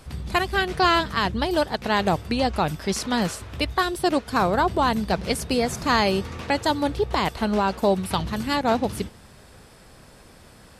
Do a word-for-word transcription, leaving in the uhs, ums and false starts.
ธนาคารกลางอาจไม่ลดอัตราดอกเบี้ยก่อนคริสต์มาสติดตามสรุปข่าวรอบวันกับ เอส บี เอส ไทยประจำวันที่แปดธันวาคมสองพันห้าร้อยหกสิบ